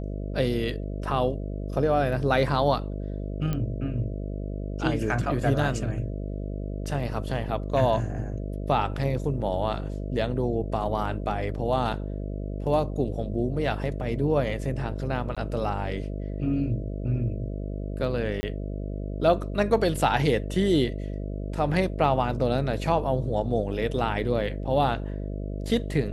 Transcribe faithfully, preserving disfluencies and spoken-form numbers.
ไอ้เท้าเขาเรียกว่าอะไรนะไลท์เฮาส์อ่ะอืมอืมที่อยู่อยู่ที่นั่นใช่ไหมใช่ครับใช่ครับก็ฝากให้คุณหมออ่ะเลี้ยงดูปาวานไปเพราะว่าเพราะว่ากลุ่มของบู๊ไม่อยากให้ไปด้วยเส้นทางข้างหน้ามันอันตรายอืมอืมก็เลยแล้วนั่นก็เป็นสาเหตุที่ทำให้ปลาวาฬตัวนั้นน่ะชอบเอาหัวโหม่งเลดไลน์ด้วยเพราะว่าคิดถึง